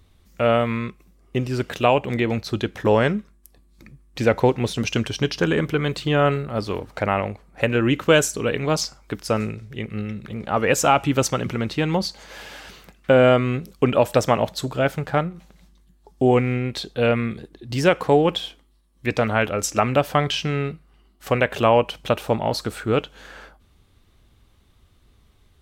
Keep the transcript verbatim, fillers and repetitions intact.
ähm, in diese Cloud-Umgebung zu deployen. Dieser Code muss eine bestimmte Schnittstelle implementieren, also, keine Ahnung, Handle Request oder irgendwas. Gibt es dann irgendein, irgendein A W S-A P I, was man implementieren muss ähm, und auf das man auch zugreifen kann. Und ähm, dieser Code wird dann halt als Lambda-Function von der Cloud-Plattform ausgeführt.